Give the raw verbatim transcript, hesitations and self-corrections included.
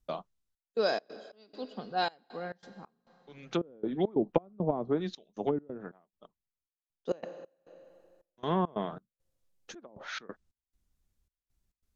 的。对，所以不存在不认识他。嗯，对，如果有班的话，所以你总是会认识他们的。对。嗯，这倒是。